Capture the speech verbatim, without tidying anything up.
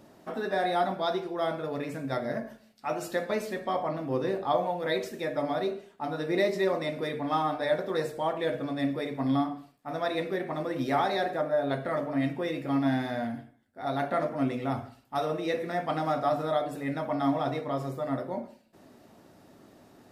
அடுத்தது வேற யாரும் பாதிக்கக்கூடாதுன்ற ஒரு ரீசனுக்காக அது ஸ்டெப் பை ஸ்டெப்பாக பண்ணும்போது அவங்கவுங்க ரைட்ஸுக்கு ஏற்ற மாதிரி அந்த வில்லேஜ்லேயே வந்து என்கொயரி பண்ணலாம், அந்த இடத்துடைய ஸ்பாட்லேயே எடுத்துகிட்டு வந்து என்கொயரி பண்ணலாம். அந்த மாதிரி என்கொயரி பண்ணும்போது யார் யாருக்கு அந்த லெட்டர் அனுப்பணும், என்கொயரிக்கான லெட்டர் அனுப்பணும் இல்லைங்களா, அது வந்து ஏற்கனவே பண்ண மாதிரி தாசில்தார் ஆஃபீஸில் என்ன பண்ணாங்களோ அதே ப்ராசஸ் தான் நடக்கும்.